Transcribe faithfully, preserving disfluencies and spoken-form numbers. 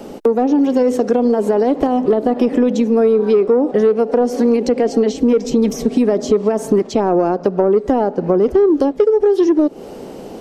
Uważam, że to jest ogromna zaleta dla takich ludzi w moim wieku, żeby po prostu nie czekać na śmierć i nie wsłuchiwać się w własne ciała, a to boli to, a to boli tamto, tylko po prostu, żeby